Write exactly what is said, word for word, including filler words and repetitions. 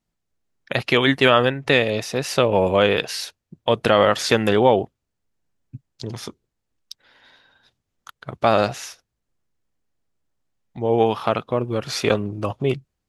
Es que últimamente es eso o es otra versión del WoW. No sé, capaz WoW Hardcore versión dos mil.